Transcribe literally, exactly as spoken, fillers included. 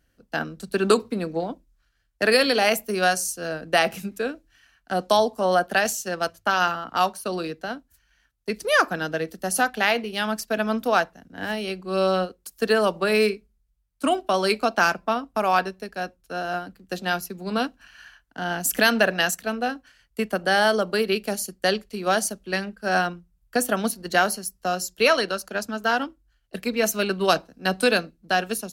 ten, tu turi daug pinigų ir gali leisti juos deginti, tol, kol atrasi vat, tą aukso luitą, tai tu nieko nedarai, tu tiesiog leidi jiem eksperimentuoti. Ne? Jeigu tu turi labai trumpą laiko tarpą parodyti, kad, kaip dažniausiai būna, skrenda ar neskrenda, tai tada labai reikia sutelkti juos aplink, kas yra mūsų didžiausias tos prielaidos, kurias mes darom, ir kaip jas validuoti, neturint dar visos